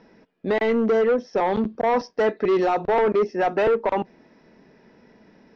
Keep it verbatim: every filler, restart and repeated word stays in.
Mendelssohn poste prilaboris la belkomponitan muzikon.